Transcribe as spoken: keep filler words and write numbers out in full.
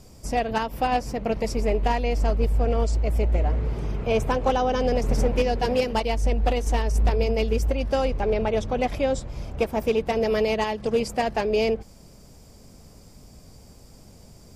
Ser gafas, prótesis dentales, audífonos, etcétera. Están colaborando en este sentido también varias empresas también del distrito y también varios colegios que facilitan de manera altruista también